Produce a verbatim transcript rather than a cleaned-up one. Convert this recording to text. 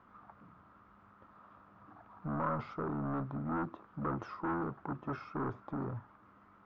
маша и медведь большое путешествие